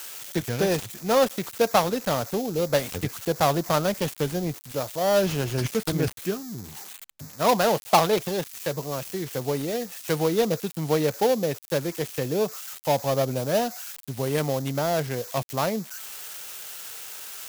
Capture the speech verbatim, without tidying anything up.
Je t'écoutais, non, je t'écoutais parler tantôt, là. Ben, je t'écoutais parler pendant que je faisais mes petites affaires. Je, je, je, tu m'espionnes? Non, ben, on se parlait, Chris, j'étais branché, je te voyais. Je te voyais, mais toi, tu me voyais pas, mais tu savais que j'étais là, fort probablement. Tu voyais mon image offline.